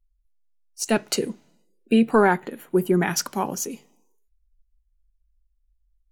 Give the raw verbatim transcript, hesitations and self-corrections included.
Step two. Be proactive with your mask policy.